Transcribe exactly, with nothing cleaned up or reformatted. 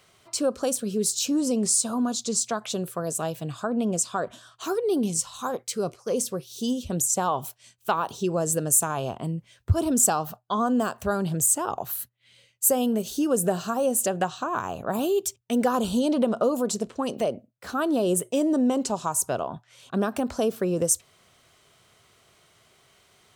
to a place where he was choosing so much destruction for his life and hardening his heart, hardening his heart to a place where he himself thought he was the Messiah and put himself on that throne himself, saying that he was the highest of the high, right? And God handed him over to the point that Kanye is in the mental hospital. I'm not going to play for you this